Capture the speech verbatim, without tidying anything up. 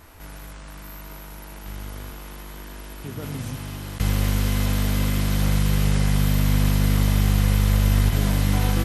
Eva Musique.